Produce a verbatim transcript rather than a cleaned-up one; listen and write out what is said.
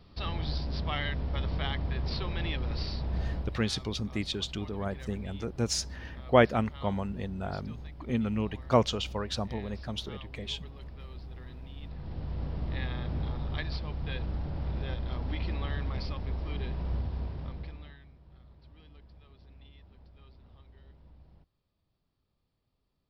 The song was inspired by the fact that so many of us, the principals and teachers, do the right thing, and th- that's quite uncommon in um, in the Nordic cultures, for example, when it comes to education. And uh, I just hope that that uh, we can learn, myself included, um, can learn uh, to really look to those in need, look to those in hunger.